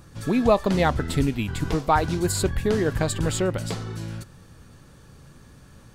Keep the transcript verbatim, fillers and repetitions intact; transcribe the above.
We welcome the opportunity to provide you with superior customer service.